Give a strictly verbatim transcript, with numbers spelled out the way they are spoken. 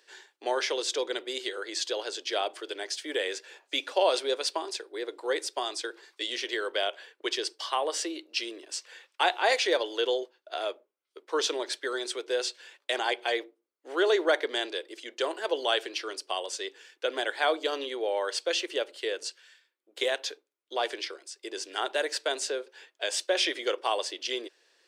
Marshall is still going to be here. He still has a job for the next few days because we have a sponsor. We have a great sponsor that you should hear about, which is Policy Genius. I, I actually have a little uh, personal experience with this, and I, I really recommend it. If you don't have a life insurance policy, doesn't matter how young you are, especially if you have kids, get life insurance. It is not that expensive, especially if you go to Policy Genius.